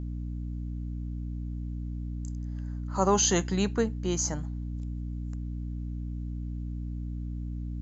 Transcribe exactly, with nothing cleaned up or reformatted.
хорошие клипы песен